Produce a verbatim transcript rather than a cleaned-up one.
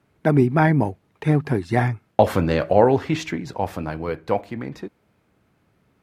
đã bị mai một theo thời gian. Often their oral histories, often they weren't documented.